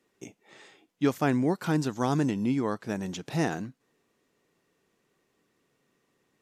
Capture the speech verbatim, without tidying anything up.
You'll find more kinds of ramen in New York than in Japan.